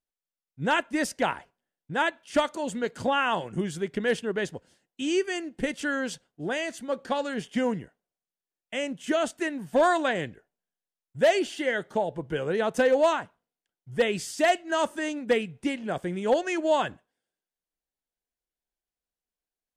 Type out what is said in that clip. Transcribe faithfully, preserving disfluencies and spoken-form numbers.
Not this guy. Not Chuckles McClown, who's the commissioner of baseball. Even pitchers Lance McCullers Junior and Justin Verlander, they share culpability. I'll tell you why. They said nothing. They did nothing. The only one